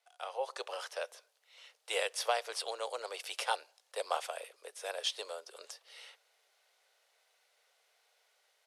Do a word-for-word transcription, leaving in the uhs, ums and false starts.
hochgebracht hat, der zweifelsohne unheimlich viel kann, der Maffay, mit seiner Stimme und, und